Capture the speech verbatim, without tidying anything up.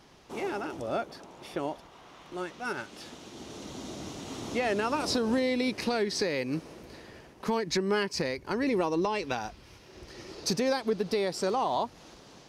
Yeah, that worked. Shot like that. Yeah, now that's a really close in, quite dramatic. I really rather like that. To do that with the D S L R,